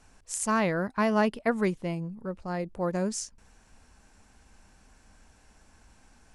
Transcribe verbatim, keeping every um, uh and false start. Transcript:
"Sire, I like everything," replied Porthos.